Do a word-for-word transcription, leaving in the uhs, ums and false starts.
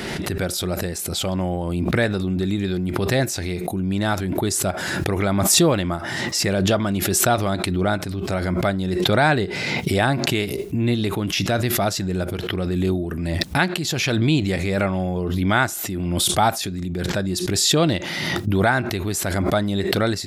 perso la testa, sono in preda ad un delirio di onnipotenza che è culminato in questa proclamazione, ma si era già manifestato anche durante tutta la campagna elettorale e anche nelle concitate fasi dell'apertura delle urne. Anche i social media, che erano rimasti uno spazio di libertà di espressione, durante questa campagna elettorale si